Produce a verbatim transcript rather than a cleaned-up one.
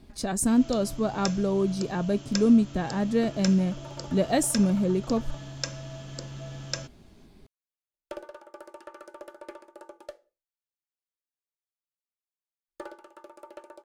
Tsa Santos ƒe ablɔwo dzi abe kilomita adre ene le esime helikɔpta